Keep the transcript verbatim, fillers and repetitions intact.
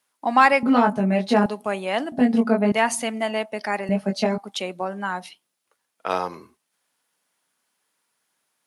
O mare gloată mergea după el pentru că vedea semnele pe care le făcea cu cei bolnavi. Um,